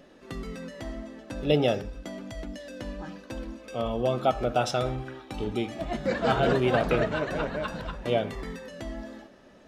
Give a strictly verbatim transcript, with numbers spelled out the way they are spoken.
Ilan yan? Uh, one cup na tasang tubig. Hahaluin natin. Ayan.